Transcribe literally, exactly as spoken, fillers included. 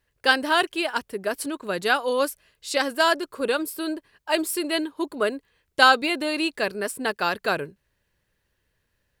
قندھار کہِ اتھٕ گژھنُک وجہ اوس شہزادٕ خُرم سُنٛد أمۍ سٕنٛدٮ۪ن حُکمن تٲبیدٲری کرنس نکار کرُن۔